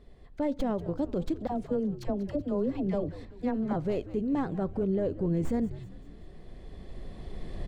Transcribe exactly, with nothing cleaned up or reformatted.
Vai trò của các tổ chức đa phương trong kết nối hành động nhằm bảo vệ tính mạng và quyền lợi của người dân.